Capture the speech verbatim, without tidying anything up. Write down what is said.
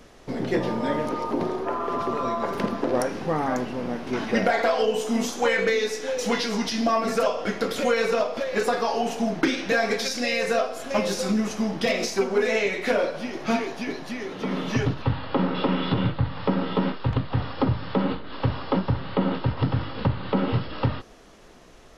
In the kitchen, nigga. It's really good. Right crimes when I get back. We back to old school square beds, switch your hoochie mamas up, pick them squares up. It's like an old school beat down, get your snares up. I'm just a new school gangster with a haircut. Huh? Yeah, yeah, yeah, yeah, yeah.